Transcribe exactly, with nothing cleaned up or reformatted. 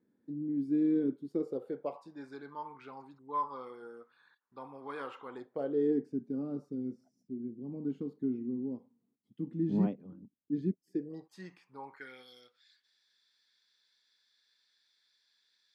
musées, tout ça, ça fait partie des éléments que j'ai envie de voir euh, dans mon voyage, quoi. Les palais, et cetera. C'est c'est vraiment des choses que je veux voir. Surtout que l'Égypte, Ouais, ouais. l'Égypte, c'est mythique, donc euh,